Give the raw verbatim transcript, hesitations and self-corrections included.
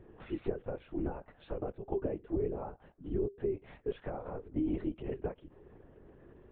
Ofizialtasunak salbatuko gaituela diote, eskaraz bihirik ez dakit.